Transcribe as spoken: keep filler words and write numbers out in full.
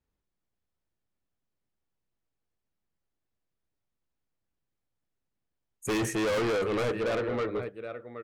Sí, sí, obvio, uno se quiere dar como el gusto.